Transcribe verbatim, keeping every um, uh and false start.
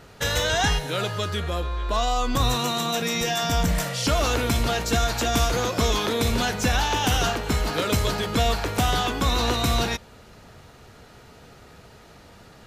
गणपति बप्पा मोरिया, शोर मचा चारों ओर मचा, गणपति बप्पा